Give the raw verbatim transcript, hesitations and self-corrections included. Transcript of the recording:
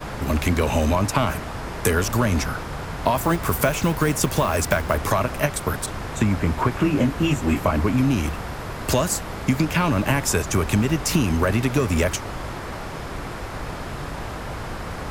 One can go home on time. There's Grainger, offering professional-grade supplies backed by product experts so you can quickly and easily find what you need. Plus, you can count on access to a committed team ready to go the extra